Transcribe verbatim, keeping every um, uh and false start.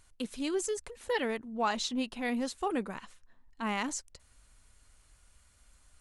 If he was his Confederate, why should he carry his phonograph? I asked.